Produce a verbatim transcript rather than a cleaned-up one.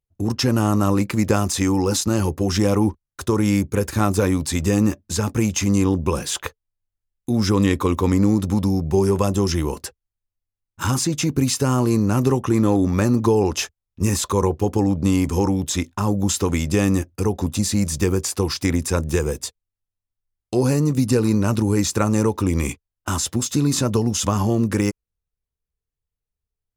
určená na likvidáciu lesného požiaru, ktorý predchádzajúci deň zapríčinil blesk. Už o niekoľko minút budú bojovať o život. Hasiči pristáli nad roklinou Man Gulch neskoro popoludní v horúci augustový deň roku tisícdeväťstoštyridsaťdeväť. Oheň videli na druhej strane rokliny a spustili sa dolu svahom k rieke.